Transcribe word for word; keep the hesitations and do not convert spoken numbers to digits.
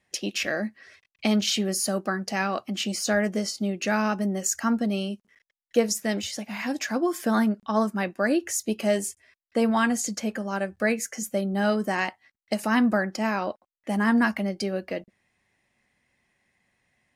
teacher, and she was so burnt out, and she started this new job, and this company gives them, she's like, I have trouble filling all of my breaks because they want us to take a lot of breaks because they know that if I'm burnt out, then I'm not going to do a good